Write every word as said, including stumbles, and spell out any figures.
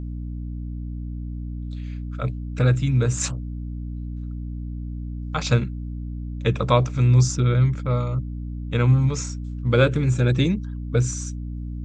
تلاتين بس. عشان اتقطعت في النص، فاهم؟ ف يعني هم بص، بدأت من سنتين بس.